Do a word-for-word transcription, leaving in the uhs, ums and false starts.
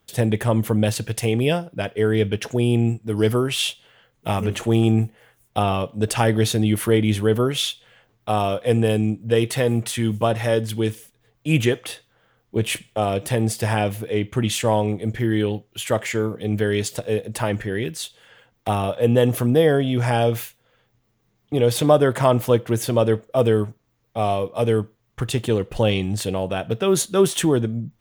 tend to come from Mesopotamia, that area between the rivers, uh, mm-hmm. between uh, the Tigris and the Euphrates rivers. Uh, and then they tend to butt heads with Egypt, which uh, tends to have a pretty strong imperial structure in various t- time periods. Uh, and then from there, you have, you know, some other conflict with some other other uh, other particular planes and all that. But those those two are the